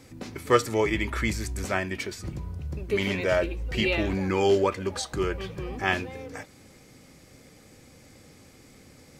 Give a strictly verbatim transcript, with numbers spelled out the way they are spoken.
first of all, it increases design literacy. Definitely. Meaning that people yeah. know what looks good, mm-hmm. and